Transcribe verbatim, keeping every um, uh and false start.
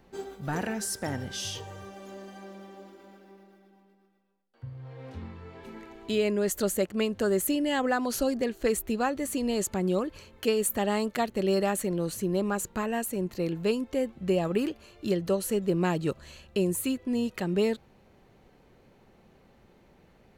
barra Spanish. Y en nuestro segmento de cine hablamos hoy del Festival de Cine Español que estará en carteleras en los Cinemas Palace entre el veinte de abril y el doce de mayo en Sydney, Canberra,